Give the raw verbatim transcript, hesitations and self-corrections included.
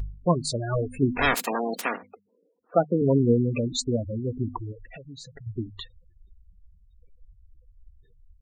Once an owl flew past an owl cat, flapping one wing against the other with equal every second beat.